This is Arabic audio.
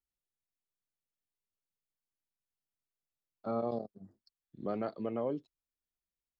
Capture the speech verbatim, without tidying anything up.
اه، ما انا ما انا قلت